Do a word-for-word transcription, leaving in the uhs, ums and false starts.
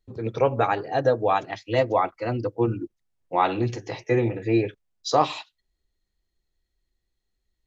نتربى على الادب وعلى الاخلاق وعلى الكلام ده كله، وعلى ان انت تحترم الغير. صح.